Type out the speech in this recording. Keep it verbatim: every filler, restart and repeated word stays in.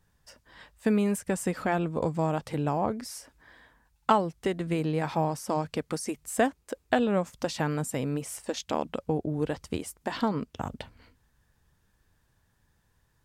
Förminska sig själv och vara till lags. Alltid vilja ha saker på sitt sätt eller ofta känna sig missförstådd och orättvist behandlad.